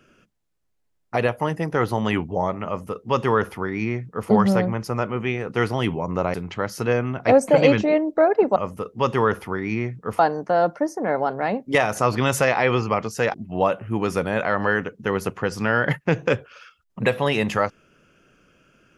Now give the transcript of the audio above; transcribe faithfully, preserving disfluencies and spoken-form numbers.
I definitely think there was only one of the, but there were three or four mm-hmm. segments in that movie. There's only one that I was interested in. It was I the Adrian even, Brody one. Of the, but there were three or four. One, the prisoner one, right? Yes, I was going to say, I was about to say what, who was in it. I remembered there was a prisoner. I'm definitely interested